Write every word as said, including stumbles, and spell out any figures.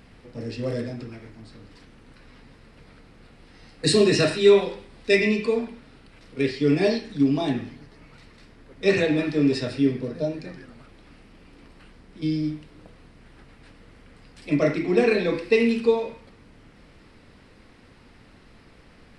para llevar adelante una responsabilidad. Es un desafío técnico, regional y humano. Es realmente un desafío importante. Y en particular en lo técnico,